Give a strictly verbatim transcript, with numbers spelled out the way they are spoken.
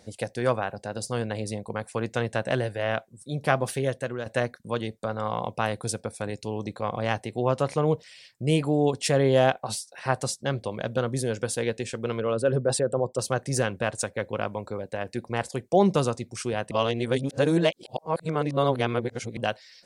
egy-kettő javára, tehát azt nagyon nehéz ilyenkor megfordítani, tehát eleve inkább a félterületek, vagy éppen a, a pálya közepe felé tolódik a, a játék óhatatlanul. Négó cseréje, azt, hát azt nem tudom, ebben a bizonyos beszélgetésben, amiről az előbb beszéltem, ott azt már tíz percekkel korábban követeltük, mert hogy pont az a típusú játék valami, vagy előle, ha imádni meg sok idát.